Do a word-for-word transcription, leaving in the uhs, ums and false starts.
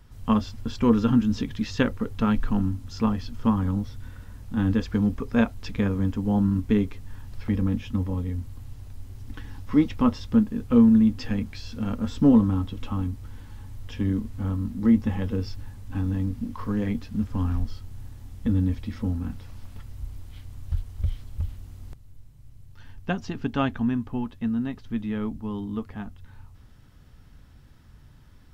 are stored as one hundred sixty separate D I COM slice files, and S P M will put that together into one big three-dimensional volume. For each participant, it only takes uh, a small amount of time to um, read the headers and then create the files in the nifty format. That's it for D I COM import. In the next video we'll look at